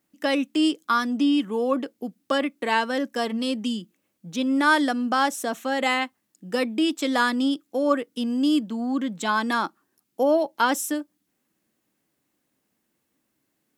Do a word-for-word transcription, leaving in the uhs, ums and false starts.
difficulty आंदी road उप्पर travel करने दी जिन्ना लंबा सफर ऐ गड्डी चलानी होर इन्नी दूर जाना ओह् अस